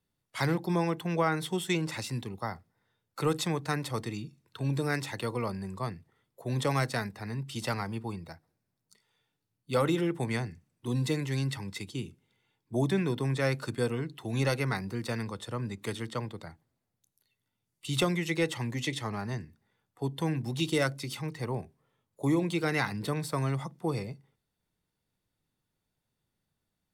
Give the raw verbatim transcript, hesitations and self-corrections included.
바늘구멍을 통과한 소수인 자신들과 그렇지 못한 저들이 동등한 자격을 얻는 건 공정하지 않다는 비장함이 보인다. 열의를 보면 논쟁 중인 정책이 모든 노동자의 급여를 동일하게 만들자는 것처럼 느껴질 정도다. 비정규직의 정규직 전환은 보통 무기계약직 형태로 고용기간의 안정성을 확보해